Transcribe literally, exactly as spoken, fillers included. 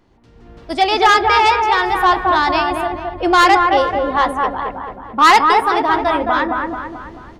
तो चलिए जानते हैं छियानवे साल पुराने इस इमारत के इतिहास के बारे में। भारत के संविधान का निर्माण